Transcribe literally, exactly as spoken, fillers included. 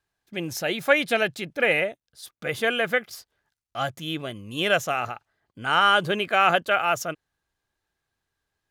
अस्मिन् सैफ़ैचलच्चित्रे special effects अतीव नीरसाः, नाधुनिकाः च आसन्।